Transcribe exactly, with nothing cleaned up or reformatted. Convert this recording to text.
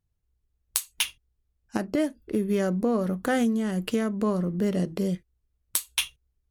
adek i wi aboro ka inyao ki aboro bedo adek